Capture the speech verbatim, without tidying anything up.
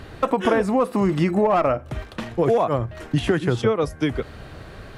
По производству Ягуара. О, О еще что-то. Еще раз тыка.